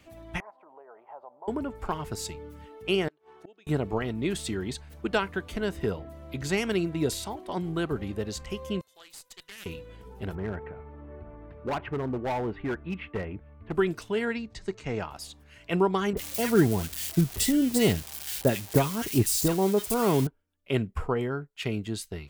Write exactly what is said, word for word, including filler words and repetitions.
Pastor Larry has a moment of prophecy, and we'll begin a brand new series with Doctor Kenneth Hill, examining the assault on liberty that is taking place today in America. Watchman on the Wall is here each day to bring clarity to the chaos and remind everyone who tunes in that God is still on the throne and prayer changes things.